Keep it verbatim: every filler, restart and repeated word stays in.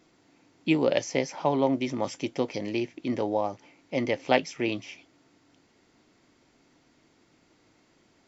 It will assess how long these mosquitoes can live in the wild and their flight range.